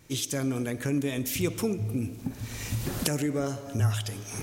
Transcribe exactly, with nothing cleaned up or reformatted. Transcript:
ich dann, und dann können wir in vier Punkten darüber nachdenken.